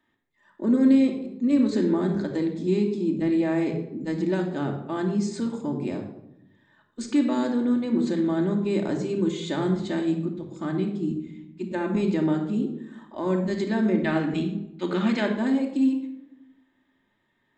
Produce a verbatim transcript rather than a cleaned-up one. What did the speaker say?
انہوں نے اتنے مسلمان قتل کیے کہ دریائے دجلہ کا پانی سرخ ہو گیا۔ اس کے بعد انہوں نے مسلمانوں کے عظیم الشان شاہی کتب خانے کی کتابیں جمع کی اور دجلہ میں ڈال دیں، تو کہا جاتا ہے کہ